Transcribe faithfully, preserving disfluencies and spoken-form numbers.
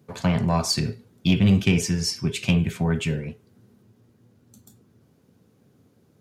plant lawsuit, even in cases which came before a jury.